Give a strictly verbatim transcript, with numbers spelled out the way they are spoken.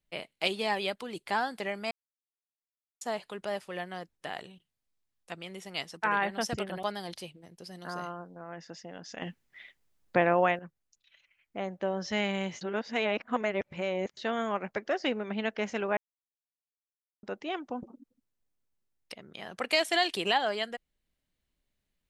Eh, ella había publicado anteriormente, esa es culpa de fulano de tal. También dicen eso, pero Ah, yo no eso sé sí, porque no. no ponen el chisme, entonces no sé. Ah, no, eso sí, no sé. Pero bueno, entonces tú lo sé, hay como con respecto a eso y me imagino que ese lugar tanto tiempo. Qué miedo. Porque debe ser alquilado, ya han de